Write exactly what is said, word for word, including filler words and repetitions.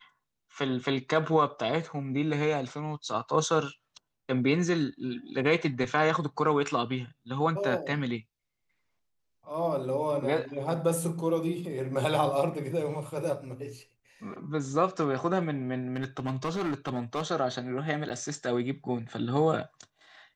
في ال- في الكبوة بتاعتهم دي اللي هي ألفين وتسعتاشر، كان بينزل لغاية الدفاع ياخد الكرة ويطلع بيها، اللي هو انت اه بتعمل ايه؟ اه اللي هو انا بجد. هات بس الكرة دي ارميها لي على الارض كده يقوم خدها ماشي. بالظبط، وياخدها من من من ال تمنتاشر لل تمنتاشر عشان يروح يعمل اسيست او يجيب جون، فاللي هو